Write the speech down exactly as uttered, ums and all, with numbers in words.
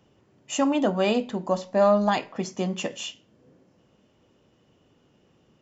Show me the way to Gospel Light Christian Church.